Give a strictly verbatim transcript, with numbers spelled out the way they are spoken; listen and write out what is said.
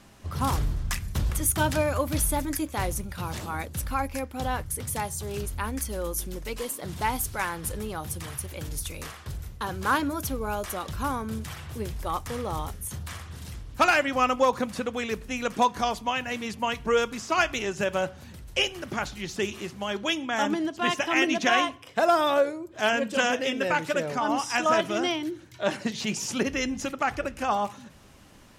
Com. Discover over seventy thousand car parts, car care products, accessories and tools from the biggest and best brands in the automotive industry. At my motor world dot com, we've got the lot. Hello everyone and welcome to the Wheeler Dealer podcast. My name is Mike Brewer. Beside me as ever, in the passenger seat is my wingman, I'm in the back, Mister I'm Andy J. Back. Hello. And uh, in, in the there, back Michelle. of the car, I'm as ever, in. Uh, she slid into the back of the car.